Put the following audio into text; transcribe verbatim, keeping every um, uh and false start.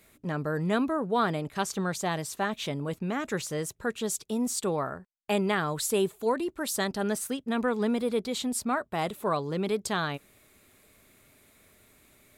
Number number one in customer satisfaction with mattresses purchased in-store. And now save forty percent on the Sleep Number limited edition smart bed for a limited time.